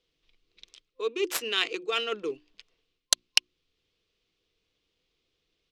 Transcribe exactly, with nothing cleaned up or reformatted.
Obi tena egua no do.